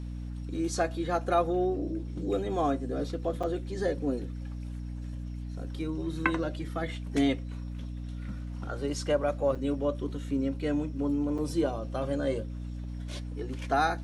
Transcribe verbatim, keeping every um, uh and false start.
E isso aqui já travou o, o animal, entendeu? Aí você pode fazer o que quiser com ele. Isso aqui eu uso ele aqui faz tempo. Às vezes quebra a cordinha, eu boto outra fininha, porque é muito bom de manusear, ó. Tá vendo aí, ó? Ele tá